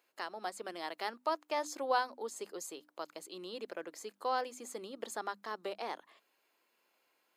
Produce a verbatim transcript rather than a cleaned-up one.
Kamu masih mendengarkan podcast Ruang Usik-Usik. Podcast ini diproduksi Koalisi Seni bersama K B R.